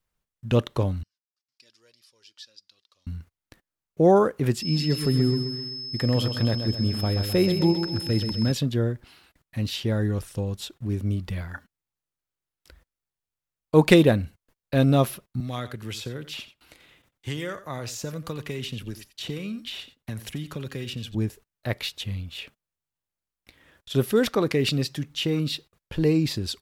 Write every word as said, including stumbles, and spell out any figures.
dot com. get ready for success dot com. Or if it's easier for you, you can also connect with me via Facebook and Facebook Messenger and share your thoughts with me there. Okay then, enough market research. Here are seven collocations with change and three collocations with exchange. So the first collocation is to change places